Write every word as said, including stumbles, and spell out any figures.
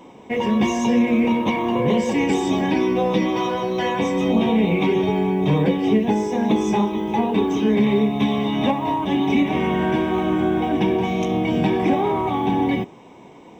This is swindle on a last twenty for a kiss and some poetry. Gonna get